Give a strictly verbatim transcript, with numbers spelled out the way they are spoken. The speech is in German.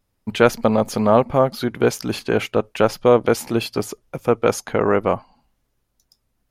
Jasper-Nationalpark südwestlich der Stadt Jasper, westlich des Athabasca River.